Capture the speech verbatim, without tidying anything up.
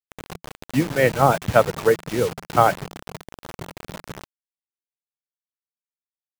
You may not have a great deal of time.